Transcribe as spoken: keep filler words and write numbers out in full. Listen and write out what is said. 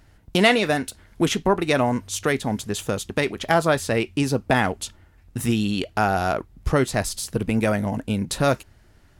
In any event, we should probably get on straight on to this first debate, which, as I say, is about the uh, protests that have been going on in Turkey.